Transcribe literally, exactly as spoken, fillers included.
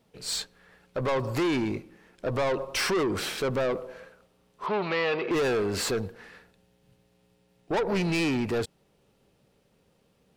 about thee, about truth, about who man is, and what we need as